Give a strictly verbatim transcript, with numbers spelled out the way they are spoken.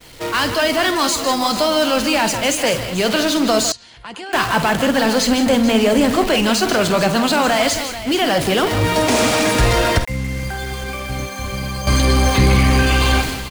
Actualizaremos como todos los días este y otros asuntos. ¿A qué hora? A partir de las dos y veinte en Mediodía Cope, y nosotros lo que hacemos ahora es mirar al cielo.